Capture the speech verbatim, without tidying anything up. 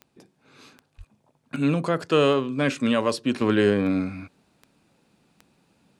Ну, как-то, знаешь, меня воспитывали